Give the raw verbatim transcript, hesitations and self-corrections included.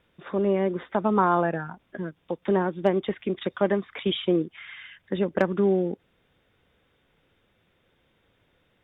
symfonie Gustava Mahlera pod názvem českým překladem Vzkříšení. Takže opravdu